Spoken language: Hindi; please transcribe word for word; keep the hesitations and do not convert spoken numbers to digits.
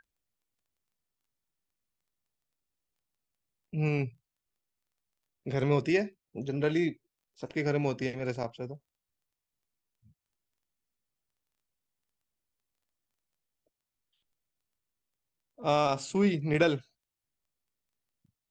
हम्म। घर में होती है जनरली, सबके घर में होती है मेरे हिसाब से तो। आ, सुई, निडल।